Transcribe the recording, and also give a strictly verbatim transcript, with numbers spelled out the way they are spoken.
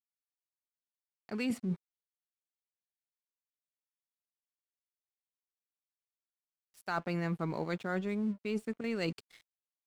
At least stopping them from overcharging, basically. Like,